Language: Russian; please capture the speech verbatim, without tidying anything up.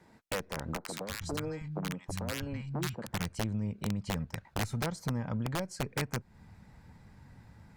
Это государственные, муниципальные и корпоративные эмитенты. Государственные облигации – это